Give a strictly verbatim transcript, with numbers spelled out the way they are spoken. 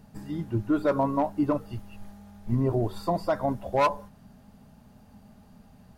Il s'agit de deux amendements identiques, numéros cent cinquante-trois